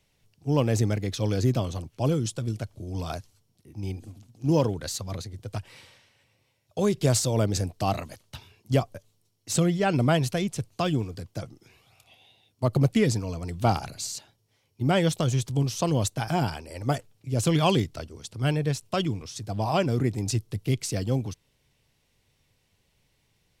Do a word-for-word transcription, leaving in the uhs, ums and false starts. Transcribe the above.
Mulla on esimerkiksi ollut, ja siitä on saanut paljon ystäviltä kuulla, että niin nuoruudessa varsinkin tätä oikeassa olemisen tarvetta. Ja se oli jännä, mä en sitä itse tajunnut, että vaikka mä tiesin olevani väärässä, niin mä en jostain syystä voinut sanoa sitä ääneen. Mä, ja se oli alitajuista. Mä en edes tajunnut sitä, vaan aina yritin sitten keksiä jonkun